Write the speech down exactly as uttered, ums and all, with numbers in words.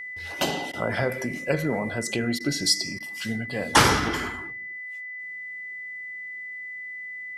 I had the "everyone has Gary's business teeth" dream again.